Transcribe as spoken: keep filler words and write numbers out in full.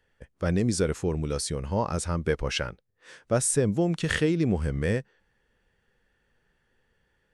و نمیذاره فرمولاسیون ها از هم بپاشن. و سوم که خیلی مهمه،